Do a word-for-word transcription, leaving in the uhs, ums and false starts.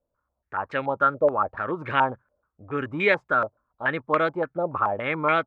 ताच्या मतान तो वाठारूच घाण, गर्दीय आसता आनी परत येतना भाडेंय मेळत